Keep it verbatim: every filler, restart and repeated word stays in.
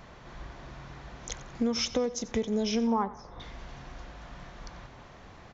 ну что теперь нажимать